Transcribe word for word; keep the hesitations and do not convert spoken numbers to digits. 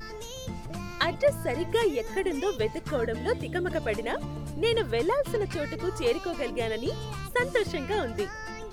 Address సరిగ్గా ఎక్కడుందో వెతుక్కోవడంలో తికమక పడినా, నేను వెళ్లాల్సిన చోటుకు చేరుకోగలిగానని సంతోషంగా ఉంది.